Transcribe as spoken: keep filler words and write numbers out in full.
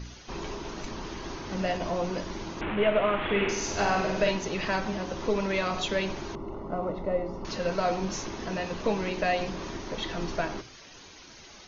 And then on the other arteries um, and veins that you have, you have the pulmonary artery, uh, which goes to the lungs, and then the pulmonary vein, which comes back.